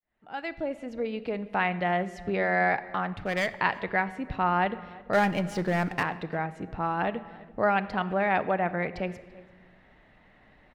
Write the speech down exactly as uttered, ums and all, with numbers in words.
Other places where you can find us, we are on Twitter at Degrassi Pod. We're on Instagram at Degrassi Pod. We're on Tumblr at Whatever It Takes.